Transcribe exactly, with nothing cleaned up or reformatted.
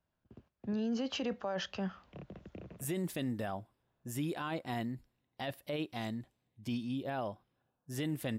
Ниндзя-черепашки. Zinfandel. Z I N F A N D E L. Zinfandel.